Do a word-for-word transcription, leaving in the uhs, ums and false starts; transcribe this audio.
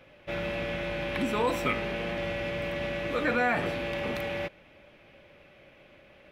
It's awesome. Look at that.